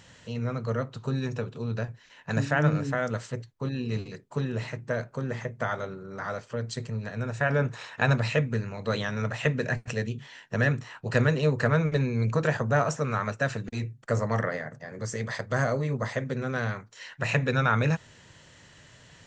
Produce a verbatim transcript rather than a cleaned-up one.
ان انا جربت كل اللي انت بتقوله ده. انا فعلا انا مم. فعلا لفيت كل كل حته كل حته على ال... على الفرايد تشيكن، لان انا فعلا انا بحب الموضوع، يعني انا بحب الاكله دي. تمام. وكمان ايه وكمان من من كتر حبها اصلا انا عملتها في البيت كذا مره، يعني يعني بس ايه بحبها قوي، وبحب ان انا بحب ان انا اعملها.